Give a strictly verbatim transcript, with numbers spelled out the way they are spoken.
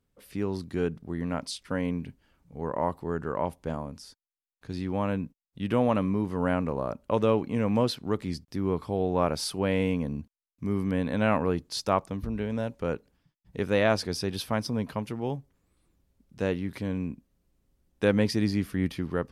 feels good, where you're not strained or awkward or off balance, because you want to you don't want to move around a lot. Although, you know, most rookies do a whole lot of swaying and movement, and I don't really stop them from doing that, but if they ask, I say just find something comfortable that you can that makes it easy for you to rep,